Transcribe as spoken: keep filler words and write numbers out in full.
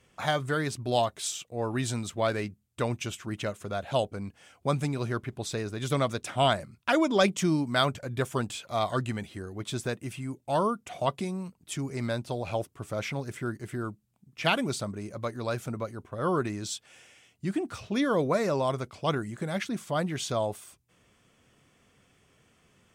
have various blocks or reasons why they don't just reach out for that help. And one thing you'll hear people say is they just don't have the time. I would like to mount a different uh, argument here, which is that if you are talking to a mental health professional, if you're if you're chatting with somebody about your life and about your priorities, you can clear away a lot of the clutter. You can actually find yourself